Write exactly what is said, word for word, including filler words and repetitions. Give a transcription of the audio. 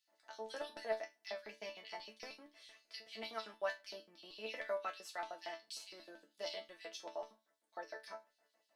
a little bit of everything and anything, depending on what they need or what is relevant to the individual or their company.